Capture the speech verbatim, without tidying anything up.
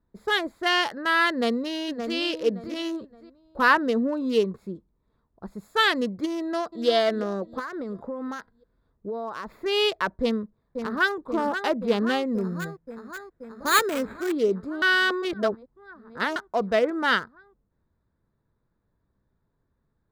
Osiane sɛ na n'ani gye edin Kwame ho yie nti, ɔsesaa ne din no yɛɛ no Kwame Nkrumah wɔ afe apem ahankron aduanan enum mu. Kwame nso yɛ din a me dɔ an ɔbarima a